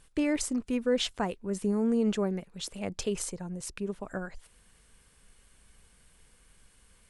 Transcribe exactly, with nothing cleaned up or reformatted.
fierce and feverish fight was the only enjoyment which they had tasted on this beautiful earth.